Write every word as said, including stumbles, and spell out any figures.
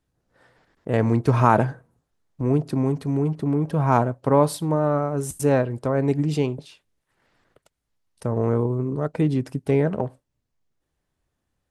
É muito rara. Muito, muito, muito, muito rara. Próxima a zero. Então é negligente. Então eu não acredito que tenha, não.